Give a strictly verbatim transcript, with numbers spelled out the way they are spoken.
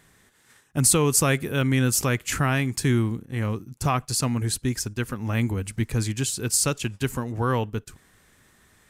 And so it's like, I mean, it's like trying to, you know, talk to someone who speaks a different language, because you just, it's such a different world between